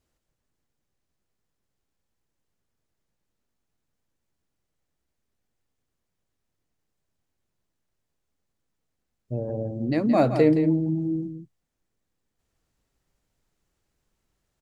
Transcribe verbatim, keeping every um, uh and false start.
Ờ, nếu mà thêm